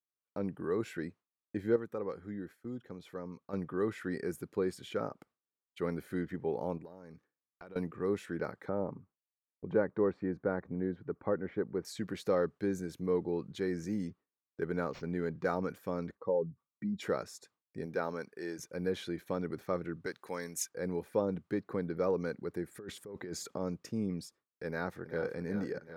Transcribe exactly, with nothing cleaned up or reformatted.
On Grocery, if you've ever thought about who your food comes from, Ungrocery is the place to shop. Join the food people online at ungrocery dot com. Well, Jack Dorsey is back in the news with a partnership with superstar business mogul Jay-Z. They've announced a new endowment fund called B-Trust. The endowment is initially funded with five hundred bitcoins and will fund Bitcoin development with a first focus on teams in Africa, in Africa and India. Yeah.